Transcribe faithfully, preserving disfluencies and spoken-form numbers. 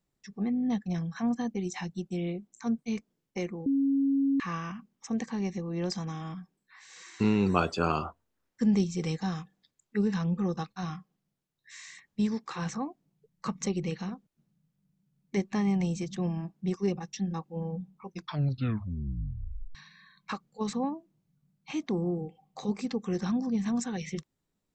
주고 맨날 그냥 상사들이 자기들 선택대로 다 선택하게 되고 이러잖아. 음, 맞아. 근데 이제 내가 여기가 안 그러다가 미국 가서 갑자기 내가 내 딴에는 이제 좀 미국에 맞춘다고 그렇게 바꿔서 해도 거기도 그래도 한국인 상사가 있을